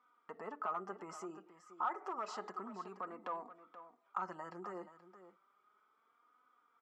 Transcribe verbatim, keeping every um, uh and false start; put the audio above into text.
ரெண்டு பேரும் கலந்து பேசி அடுத்த வருஷத்துக்குன்னு முடிவு பண்ணிட்டோம். அதுல இருந்து